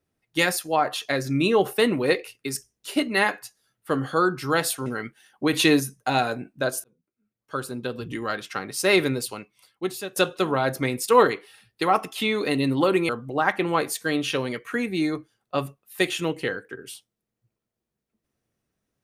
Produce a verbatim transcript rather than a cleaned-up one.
guest watch as Neil Fenwick is kidnapped from her dressing room, which is, uh, that's the person Dudley Do-Right is trying to save in this one, which sets up the ride's main story. Throughout the queue and in the loading area are black and white screens showing a preview of fictional characters.